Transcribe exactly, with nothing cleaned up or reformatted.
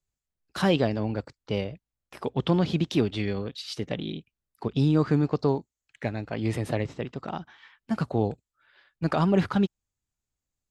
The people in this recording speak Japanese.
海外の音楽って結構音の響きを重要視してたり、こう韻を踏むことがなんか優先されてたりとか、なんかこう、なんかあんまり深み